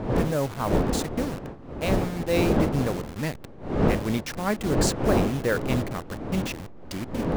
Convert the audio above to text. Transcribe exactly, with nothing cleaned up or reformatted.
to know how it was secured, and they didn't know what it meant. And when he tried to explain their incomprehension, deep